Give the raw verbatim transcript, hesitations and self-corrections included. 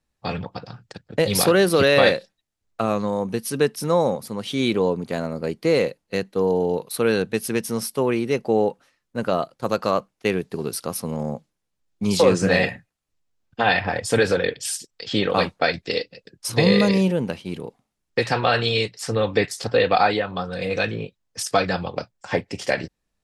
あるのかな。え、今、それぞいっぱい。れ、あの、別々の、そのヒーローみたいなのがいて、えっと、それぞれ別々のストーリーで、こう、なんか、戦ってるってことですか？その、そうでにじゅうぐらい。すね。はいはい。それぞれヒーローがいっあ、ぱいいて、そんなにいで、るんだ、ヒーロで、たまにその別、例えばアイアンマンの映画にスパイダーマンが入ってきたり